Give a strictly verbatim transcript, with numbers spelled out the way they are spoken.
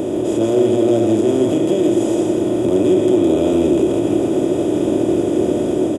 Manipulando.